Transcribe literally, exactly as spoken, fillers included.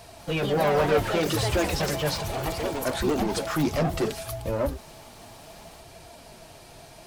of war, whether a preemptive strike is ever justified. Absolutely, it's preemptive, you know?